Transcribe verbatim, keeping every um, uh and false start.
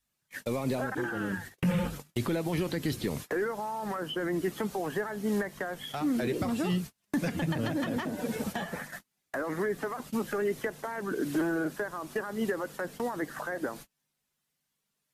On va en dire un peu quand même. Nicolas, bonjour, ta question. Salut Laurent, moi j'avais une question pour Géraldine Nakache. Ah, elle est partie. Alors je voulais savoir si vous seriez capable de faire un pyramide à votre façon avec Fred.